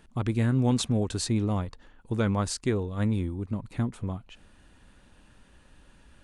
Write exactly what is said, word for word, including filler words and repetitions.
I began once more to see light, although my skill, I knew, would not count for much.